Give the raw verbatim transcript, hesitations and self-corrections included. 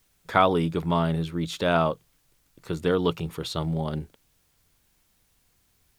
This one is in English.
colleague of mine has reached out because they're looking for someone